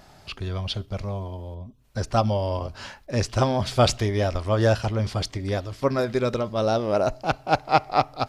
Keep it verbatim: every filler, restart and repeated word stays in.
Los que llevamos el perro estamos, estamos fastidiados. Voy a dejarlo en fastidiados, por no decir otra palabra.